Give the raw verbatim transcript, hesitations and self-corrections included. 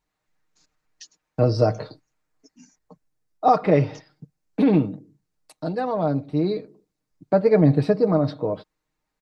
Zach. Ok, andiamo avanti. Praticamente settimana scorsa.